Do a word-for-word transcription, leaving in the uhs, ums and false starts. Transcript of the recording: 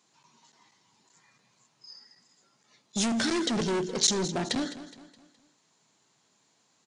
You can't believe it knows butter?